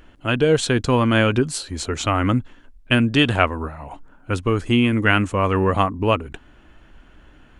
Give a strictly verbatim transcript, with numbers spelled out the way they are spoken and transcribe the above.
I dare say Tolomeo did see Sir Simon, and did have a row, as both he and grandfather were hot-blooded.